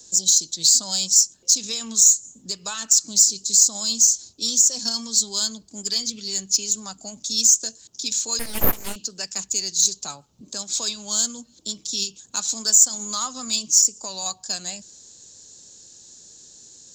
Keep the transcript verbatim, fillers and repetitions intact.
instituições, tivemos debates com instituições e encerramos o ano com grande brilhantismo, uma conquista que foi o lançamento da carteira digital. Então, foi um ano em que a Fundação novamente se coloca, né,